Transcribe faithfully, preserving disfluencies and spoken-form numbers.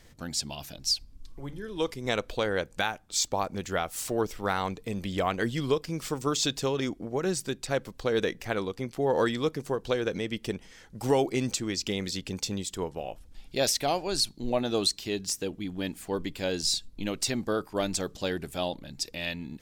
bring some offense. When you're looking at a player at that spot in the draft, fourth round and beyond, are you looking for versatility? What is the type of player that you're kind of looking for? Or are you looking for a player that maybe can grow into his game as he continues to evolve? Yeah, Scott was one of those kids that we went for because, you know, Tim Burke runs our player development, and